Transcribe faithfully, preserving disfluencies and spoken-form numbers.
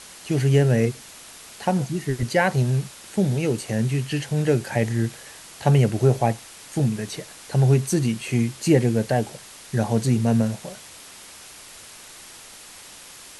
就是因为他们即使家庭父母有钱去支撑这个开支，他们也不会花父母的钱，他们会自己去借这个贷款，然后自己慢慢还。